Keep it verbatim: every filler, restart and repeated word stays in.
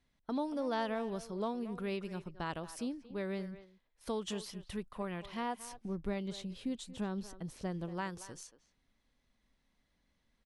Among the latter was a long engraving of a battle scene, wherein soldiers in three-cornered hats were brandishing huge drums and slender lances.